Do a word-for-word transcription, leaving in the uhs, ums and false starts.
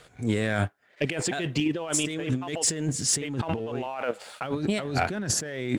Yeah. Against a good D, though. I mean, same with Mixon, same with Boyd. A lot of, I was, yeah. I was gonna say